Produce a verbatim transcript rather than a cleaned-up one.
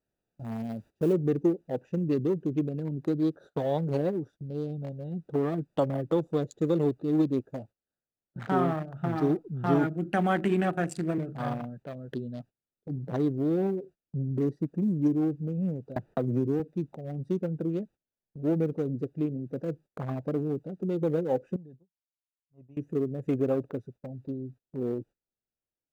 अ, चलो मेरे को ऑप्शन दे दो क्योंकि मैंने उनके भी एक सॉन्ग है उसमें मैंने थोड़ा टोमेटो फेस्टिवल होते हुए देखा है। जो हाँ जो हाँ जो हाँ, वो टमाटीना फेस्टिवल होता है। हाँ टमाटीना, तो भाई वो बेसिकली यूरोप में ही होता है। अब यूरोप की कौन सी कंट्री है वो मेरे को एग्जैक्टली नहीं पता कहाँ पर वो होता है, तो मेरे को भाई ऑप्शन दे दो, मे बी फिर मैं फिगर आउट कर सकता हूँ कि वो